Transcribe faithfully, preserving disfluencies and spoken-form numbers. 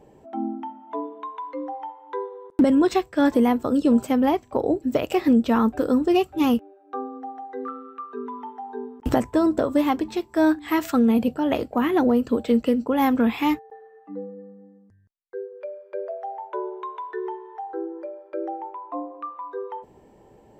Bên Mood Tracker thì Lam vẫn dùng template cũ, vẽ các hình tròn tương ứng với các ngày. Và tương tự với Habit Tracker, hai phần này thì có lẽ quá là quen thuộc trên kênh của Lam rồi ha.